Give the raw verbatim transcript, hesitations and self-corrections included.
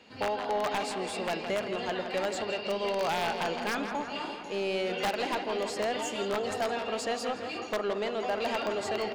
poco a sus subalternos, a los que van sobre todo a, al campo, eh, darles a conocer, si no han estado en proceso, por lo menos darles a conocer un